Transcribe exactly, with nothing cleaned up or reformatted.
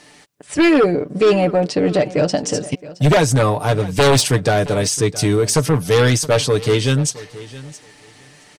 through being able to reject the alternatives. You guys know I have a very strict diet that I stick to, except for very special occasions.